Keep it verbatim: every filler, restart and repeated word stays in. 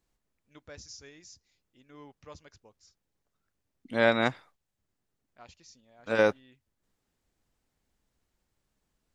no P S seis e no próximo Xbox. É, né? Acho que sim, acho é. que...